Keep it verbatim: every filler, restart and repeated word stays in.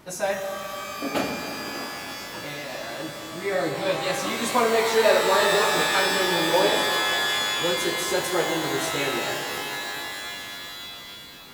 This side. And we are good. Yeah, so you just want to make sure that it lines up and kind of doing the noise once it sets right into the stand there.